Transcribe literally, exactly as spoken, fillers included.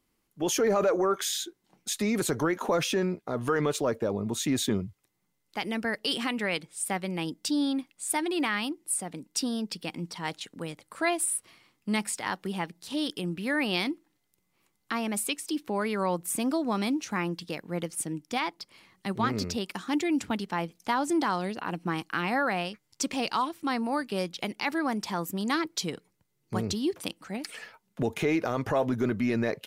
we'll show you how that works. Steve, it's a great question. I very much like that one. We'll see you soon. That number, eight hundred, seven one nine, seven nine one seven to get in touch with Chris. Next up, we have Kate in Burien. I am a sixty-four-year-old single woman trying to get rid of some debt. I want mm. to take one hundred twenty-five thousand dollars out of my I R A to pay off my mortgage, and everyone tells me not to. What mm. do you think, Chris? Well, Kate, I'm probably going to be in that